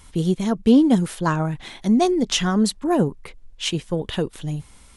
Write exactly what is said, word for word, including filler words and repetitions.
Maybe there'll be no flower, and then the charm's broke, she thought hopefully.